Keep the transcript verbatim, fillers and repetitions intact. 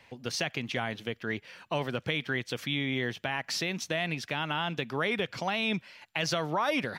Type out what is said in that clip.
the second Giants victory over the Patriots a few years back. Since then, he's gone on to great acclaim as a writer.